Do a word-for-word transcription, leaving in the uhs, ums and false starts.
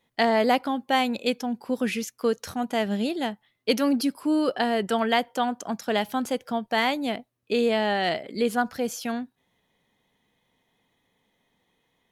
Euh, la campagne est en cours jusqu'au trente avril. Et donc, du coup, euh, dans l'attente entre la fin de cette campagne et euh, les impressions